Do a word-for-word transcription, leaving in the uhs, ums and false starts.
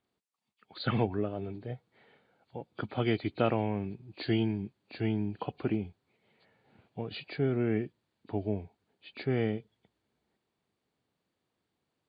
옥상에 올라갔는데 어, 급하게 뒤따라온 주인 주인 커플이 어, 시추를 보고 시추의